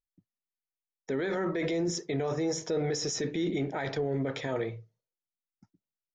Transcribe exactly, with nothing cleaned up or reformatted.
The river begins in northeastern Mississippi in Itawamba County.